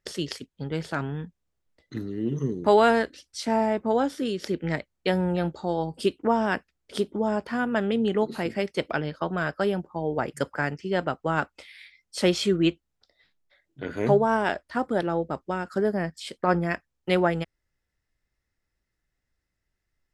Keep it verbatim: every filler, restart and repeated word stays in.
สี่สิบยังด้วยซ้อืำเพราะมว่าใช่เพราะว่าสี่สิบเนี่ยยังยังพอคิดว่าคิดว่าถ้ามันไม่มีโรคภัยไข้เจ็บอะไรเข้ามาก็ยังพอไหวกับการที่จะแบบว่าใช้ชีวิตอ่าฮะเพราะว่าถ้าเผื่อเราแบบว่าเขาเรียกไงตอนเนี้ยในวัยเนี้ย